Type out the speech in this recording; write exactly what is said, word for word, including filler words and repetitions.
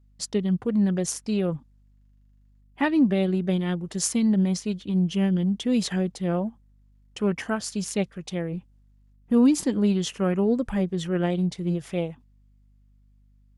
stood and put in the Bastille. Having barely been able to send a message in German to his hotel to a trusty secretary, who instantly destroyed all the papers relating to the affair.